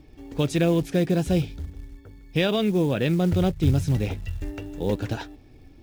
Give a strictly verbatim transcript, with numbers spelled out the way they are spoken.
こちらをお使いください。部屋番号は連番となっていますので、大方